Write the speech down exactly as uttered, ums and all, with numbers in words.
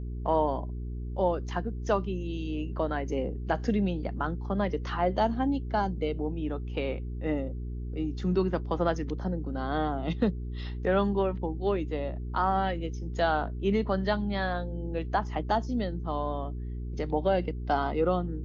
어 어 자극적이거나 이제 나트륨이 야 많거나 이제 달달하니까 내 몸이 이렇게 예 이 '중독에서 벗어나질 못하는구나.' 요런 걸 보고 이제 아 이게 진짜 일 권장량을 따 잘 따지면서 이제 먹어야겠다 요런